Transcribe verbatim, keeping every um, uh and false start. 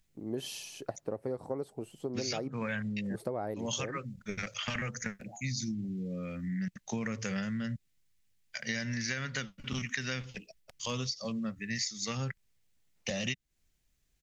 مش احترافيه خالص، خصوصا من بالظبط. لعيب هو يعني مستوى عالي، هو فاهم؟ خرج خرج تركيزه من الكورة تماما. يعني زي ما انت بتقول كده، في الأول خالص اول ما فينيسيوس ظهر تقريبا